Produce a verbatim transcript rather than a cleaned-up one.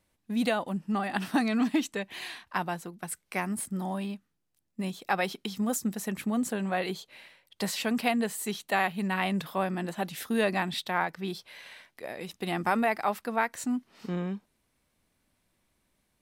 wieder und neu anfangen möchte. Aber so was ganz neu nicht. Aber ich, ich muss ein bisschen schmunzeln, weil ich das schon kenne, dass sich da hineinträumen. Das hatte ich früher ganz stark, wie ich, ich bin ja in Bamberg aufgewachsen. Mhm.